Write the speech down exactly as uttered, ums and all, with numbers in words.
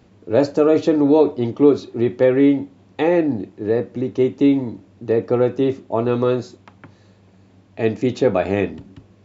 Restoration work includes repairing and replicating decorative ornaments and feature by hand